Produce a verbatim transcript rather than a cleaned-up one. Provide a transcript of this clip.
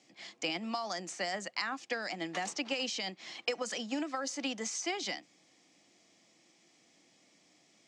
Dan Mullen says after an investigation, it was a university decision